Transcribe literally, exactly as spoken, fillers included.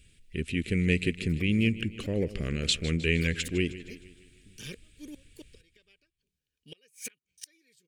if you can make it convenient to call upon us one day next week.